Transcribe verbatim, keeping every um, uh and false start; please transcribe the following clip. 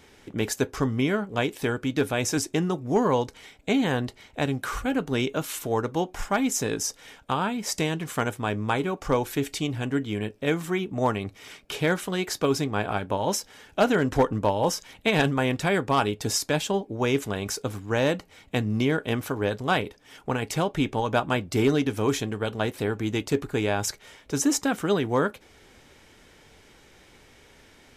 It makes the premier light therapy devices in the world and at incredibly affordable prices. I stand in front of my Mito Pro fifteen hundred unit every morning, carefully exposing my eyeballs, other important balls, and my entire body to special wavelengths of red and near-infrared light. When I tell people about my daily devotion to red light therapy, they typically ask, "Does this stuff really work?"